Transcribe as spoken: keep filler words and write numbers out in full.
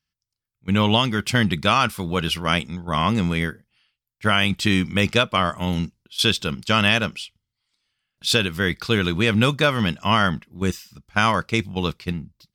We no longer turn to God for what is right and wrong, and we're trying to make up our own system. John Adams said it very clearly. We have no government armed with the power capable of con-